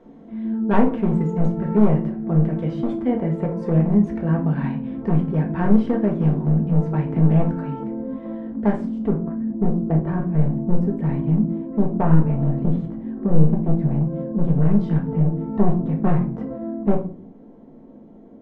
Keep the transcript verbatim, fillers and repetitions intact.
White Trees ist inspiriert von der Geschichte der sexuellen Sklaverei durch die japanische Regierung im Zweiten Weltkrieg. Das Stück nutzt Metaphern, um zu zeigen, wie Farben und Licht von Individuen und Gemeinschaften durch Gewalt